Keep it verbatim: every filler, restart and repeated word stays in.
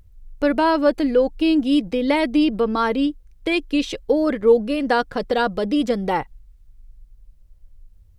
प्रभावत लोकें गी दिलै दी बमारी ते किश होर रोगें दा खतरा बधी जंदा ऐ।